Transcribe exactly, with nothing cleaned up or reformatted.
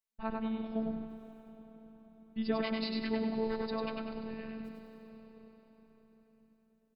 他的迷糊比较熟悉中国佛教传统的人